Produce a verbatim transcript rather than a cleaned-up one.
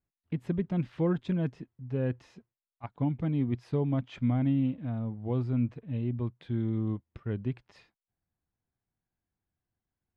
It's a bit unfortunate that a company with so much money uh, wasn't able to predict